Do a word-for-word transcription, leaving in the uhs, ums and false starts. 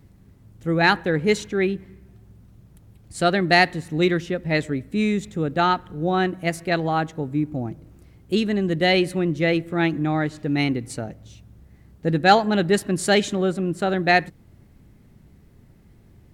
Throughout their history, Southern Baptist leadership has refused to adopt one eschatological viewpoint, even in the days when J. Frank Norris demanded such. The development of dispensationalism in Southern Baptist